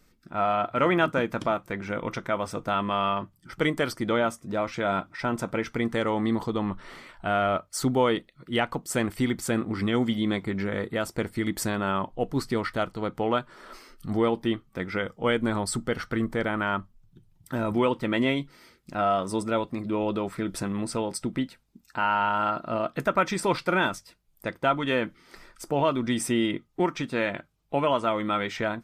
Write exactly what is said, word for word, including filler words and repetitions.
Rovinatá etapa, takže očakáva sa tam šprinterský dojazd, ďalšia šanca pre šprinterov. Mimochodom súboj Jakobsen-Philipsen už neuvidíme, keďže Jasper Philipsen opustil štartové pole Vuelty, takže o jedného super šprintera na Vuelte menej. Zo zdravotných dôvodov Philipsen musel odstúpiť. A etapa číslo štrnásť, tak tá bude z pohľadu gé cé určite oveľa zaujímavejšia,